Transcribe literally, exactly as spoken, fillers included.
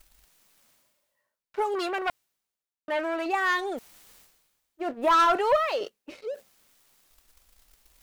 พรุ่งนี้มันวันนะรู้หรือยังหยุดยาวด้วย